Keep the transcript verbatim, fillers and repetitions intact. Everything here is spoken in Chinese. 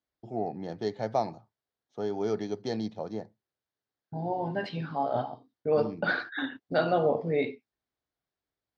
户免费开放的，所以我有这个便利条件。哦，那挺好的。如果 嗯。那那我会